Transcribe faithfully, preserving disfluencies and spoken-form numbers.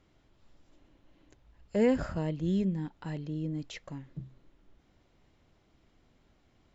эх алина алиночка